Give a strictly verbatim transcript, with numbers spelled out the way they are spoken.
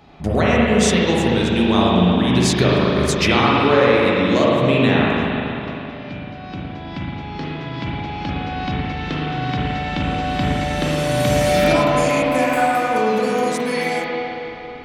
Brand new single from his new album, Rediscover. It's John Gray and Love Me Now.